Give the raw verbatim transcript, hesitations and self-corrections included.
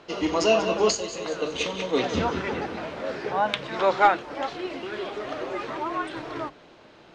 بیمزار نبوس ایسان یا دمشون نگوید.